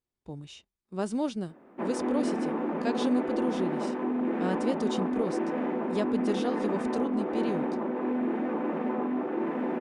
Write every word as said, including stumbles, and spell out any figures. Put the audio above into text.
помощь. Возможно, вы спросите, как же мы подружились? А ответ очень прост. Я поддержал его в трудный период.